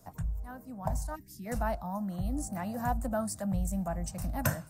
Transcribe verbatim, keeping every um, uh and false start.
Now, if you want to stop here, by all means, now you have the most amazing butter chicken ever.